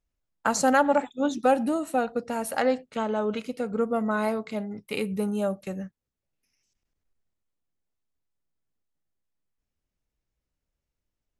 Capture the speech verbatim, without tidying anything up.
عشان انا ما رحتوش برضو، فكنت هسألك لو ليكي تجربة معاه وكانت ايه الدنيا وكده.